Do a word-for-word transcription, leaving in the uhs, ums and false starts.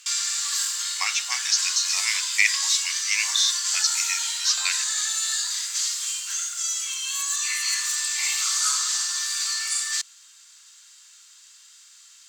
Manchmal ist er zusammen mit Petrus und Linus als Gehilfe des Heiligen.